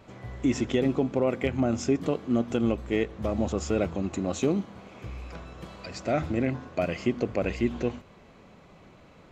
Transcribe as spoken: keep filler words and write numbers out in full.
Y si quieren comprobar que es mansito, noten lo que vamos a hacer a continuación. Ahí está, miren, parejito, parejito.